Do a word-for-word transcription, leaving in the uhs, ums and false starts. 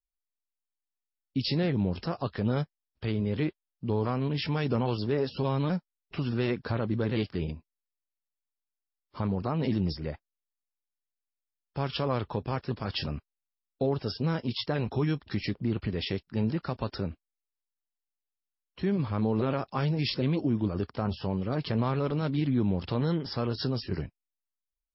İçine yumurta akını, peyniri, doğranmış maydanoz ve soğanı, tuz ve karabiberi ekleyin. Hamurdan elinizle parçalar kopartıp açın. Ortasına içten koyup küçük bir pide şeklinde kapatın. Tüm hamurlara aynı işlemi uyguladıktan sonra kenarlarına bir yumurtanın sarısını sürün.